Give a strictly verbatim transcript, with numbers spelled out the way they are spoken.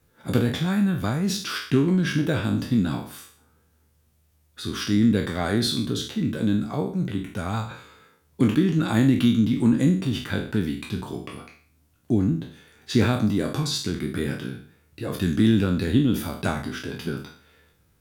aber der Kleine weist stürmisch mit der Hand hinauf. So stehen der Greis und das Kind einen Augenblick da und bilden eine gegen die Unendlichkeit bewegte Gruppe. Und sie haben die Apostelgebärde, die auf den Bildern der Himmelfahrt dargestellt wird.